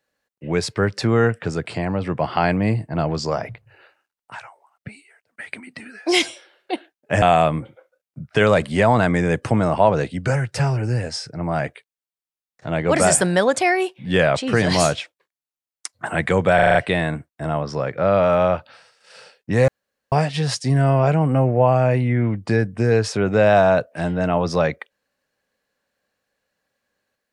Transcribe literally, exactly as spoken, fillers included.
whisper to her because the cameras were behind me, and I was like, I don't want to be here. They're making me do this. and, um, they're like yelling at me. They pull me in the hallway. Like, you better tell her this. And I'm like, and I go, what back. Is this, the military? Yeah, Jesus. Pretty much. And I go back in, and I was like, uh, yeah, I just, you know, I don't know why you did this or that. And then I was like,